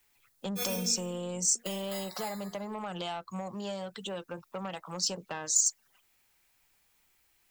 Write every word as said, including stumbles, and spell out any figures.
Entonces, eh, claramente a mi mamá le daba como miedo que yo de pronto tomara como ciertas